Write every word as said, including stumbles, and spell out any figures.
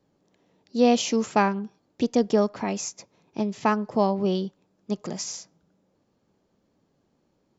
Ye Shufang Peter Gilchrist and Fang Kuo Wei Nicholas